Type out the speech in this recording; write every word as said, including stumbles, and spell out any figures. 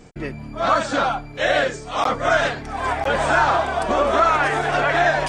Russia is our friend. The South will rise again.